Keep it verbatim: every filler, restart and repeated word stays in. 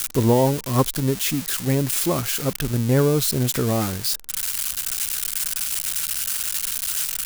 The long, obstinate cheeks ran flush up to the narrow, sinister eyes.